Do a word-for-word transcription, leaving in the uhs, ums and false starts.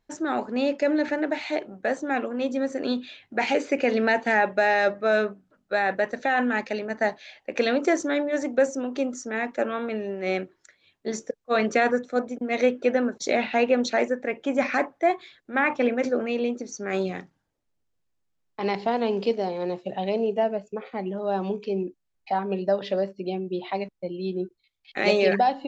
باسمع أغنية كاملة، فأنا باح باسمع الأغنية دي مثلًا إيه، باحس كلماتها ب ب ب باتفاعل مع كلماتها، لكن لو أنتِ هتسمعي music بس ممكن تسمعيها كنوع من الاسترخاء، أنتِ قاعدة تفضّي دماغِك كده ما فيش أي حاجة، مش عايزة تركّزي حتى مع كلمات الأغنية اللي أنتِ بتسمعيها. انا فعلا كده، يعني انا في الاغاني ده بسمعها اللي هو ممكن اعمل دوشه بس جنبي حاجه تسليني. أيوه. لكن بقى في